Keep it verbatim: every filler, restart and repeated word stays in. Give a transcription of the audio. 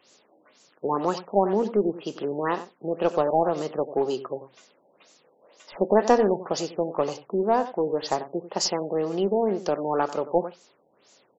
La muestra multidisciplinar metro cuadrado metro cúbico. Se trata de una exposición colectiva cuyos artistas se han reunido en torno a la propuesta